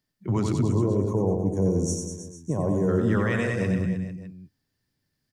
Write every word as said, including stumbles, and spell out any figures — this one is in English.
It was, it was really cool because, you know, you're, you're in it and